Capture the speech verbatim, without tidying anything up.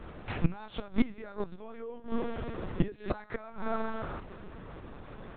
Nasza wizja rozwoju jest taka,